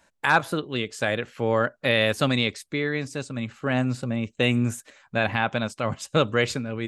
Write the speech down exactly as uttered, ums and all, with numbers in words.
absolutely excited for. Uh, so many experiences, so many friends, so many things that happen at Star Wars Celebration that we